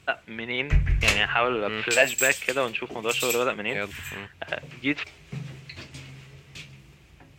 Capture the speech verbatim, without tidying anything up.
منين يعني هحاول فلاش باك كده ونشوف موضوع الشغل بدأ منين. يلا. جيت